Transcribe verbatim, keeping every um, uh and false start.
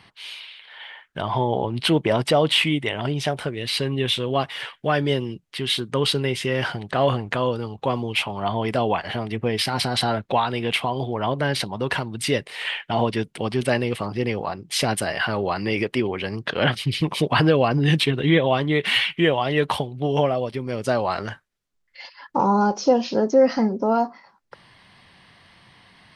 然后我们住比较郊区一点，然后印象特别深，就是外外面就是都是那些很高很高的那种灌木丛，然后一到晚上就会沙沙沙的刮那个窗户，然后但是什么都看不见，然后我就我就在那个房间里玩下载，还有玩那个第五人格，玩着玩着就觉得越玩越越玩越恐怖，后来我就没有再玩了。哦，确实就是很多